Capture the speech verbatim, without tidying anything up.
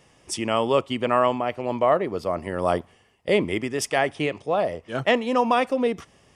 You know, look, even our own Michael Lombardi was on here like, hey, maybe this guy can't play. Yeah. And, you know, Michael made